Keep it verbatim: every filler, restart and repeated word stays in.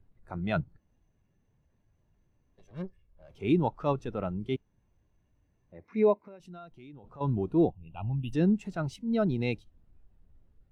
반면 개인 워크아웃 제도라는 게 프리워크아웃이나 개인 워크아웃 모두 남은 빚은 최장 십 년 이내